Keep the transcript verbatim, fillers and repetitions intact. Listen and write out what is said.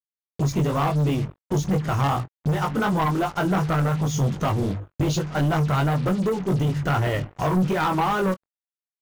उसके जवाब में उसने कहा, मैं अपना मामला अल्लाह ताला को सौंपता हूँ। बेशक अल्लाह ताला बंदों को देखता है और उनके अमाल